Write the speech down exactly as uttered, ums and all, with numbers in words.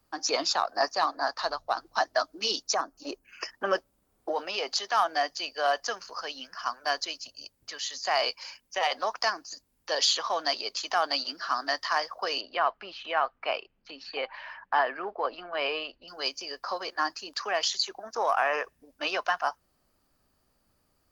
减少呢，这样呢它的还款能力降低。那么我们也知道呢，这个政府和银行呢最近就是在在 lockdown 的时候呢，也提到呢，银行呢它会要必须要给这些呃，如果因为因为这个 COVID 十九 突然失去工作而没有办法